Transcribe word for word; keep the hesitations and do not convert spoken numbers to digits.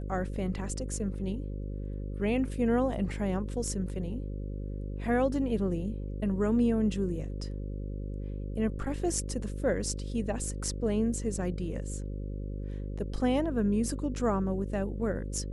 are Fantastic Symphony, Grand Funeral and Triumphal Symphony, Harold in Italy, and Romeo and Juliet. In a preface to the first, he thus explains his ideas. The plan of a musical drama without words